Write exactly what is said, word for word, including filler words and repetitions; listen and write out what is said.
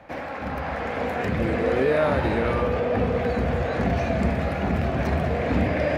Diario.